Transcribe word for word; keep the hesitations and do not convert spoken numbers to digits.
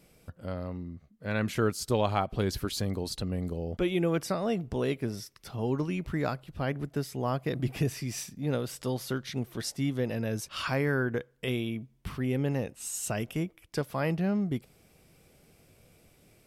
Um, and I'm sure it's still a hot place for singles to mingle. But, you know, it's not like Blake is totally preoccupied with this locket, because he's, you know, still searching for Steven and has hired a preeminent psychic to find him. Be-